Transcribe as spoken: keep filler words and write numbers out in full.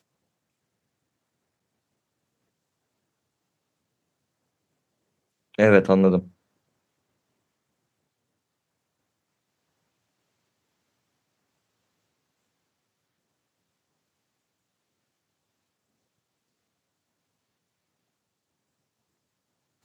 Evet, anladım.